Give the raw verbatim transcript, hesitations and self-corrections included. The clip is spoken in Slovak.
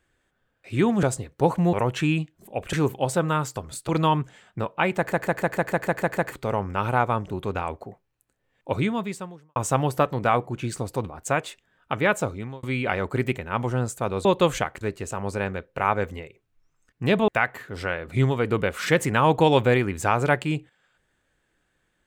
Hume žasne pochmúročí, občil v osemnástom stupnom, no aj tak, tak, tak, tak, tak, tak, tak, tak, tak, v ktorom nahrávam túto dávku. O Humeovi som už mal samostatnú dávku číslo stodvadsať a viac o Humeovi aj o kritike náboženstva dosť. Bolo to však, viete, samozrejme práve v nej. Nebolo tak, že v Humeovej dobe všetci naokolo verili v zázraky,